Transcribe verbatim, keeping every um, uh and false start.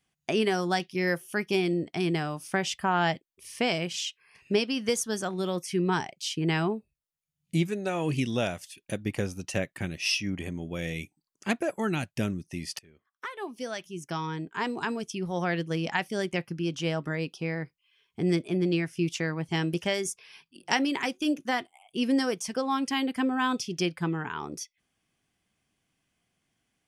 you know, like your freaking, you know, fresh caught fish. Maybe this was a little too much, you know? Even though he left because the tech kind of shooed him away, I bet we're not done with these two. I don't feel like he's gone. I'm I'm with you wholeheartedly. I feel like there could be a jailbreak here in the in the near future with him because, I mean, I think that even though it took a long time to come around, he did come around.